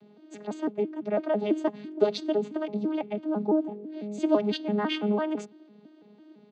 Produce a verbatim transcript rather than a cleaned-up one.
С красоты, которая продлится до четырнадцатого июля этого года. Сегодняшняя наша онлайн-экспертиза